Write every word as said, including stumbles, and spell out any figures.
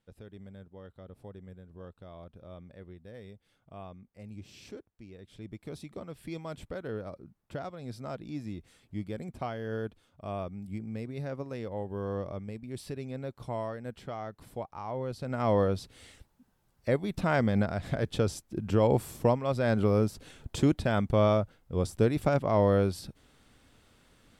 a thirty minute workout, a forty minute workout um, every day. Um, and you should be actually, because you're going to feel much better. Uh, traveling is not easy. You're getting tired. Um, you maybe have a layover. Uh, maybe you're sitting in a car, in a truck for hours and hours. Every time, and I, I just drove from Los Angeles to Tampa. It was thirty-five hours.